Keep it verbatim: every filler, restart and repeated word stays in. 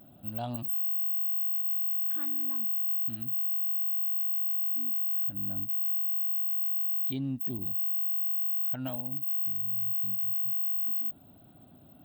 Lang. Khăn lăng. Hmm. Hmm. Khăn lăng. Kintu. Khanau. Kintu. Acha.